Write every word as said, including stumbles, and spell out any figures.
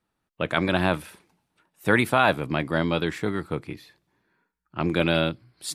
Like, I'm going to have thirty-five of my grandmother's sugar cookies. I'm going to